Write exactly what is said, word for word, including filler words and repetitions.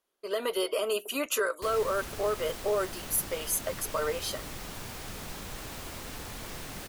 He limited any future of low Earth orbit or deep space exploration.